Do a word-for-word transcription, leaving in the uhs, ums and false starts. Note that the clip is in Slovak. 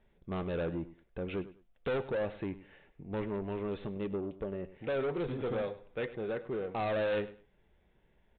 máme radi. Takže toľko asi, možno, možno som nebol úplne... No, dobre si to dal, pekne, ďakujem. Ale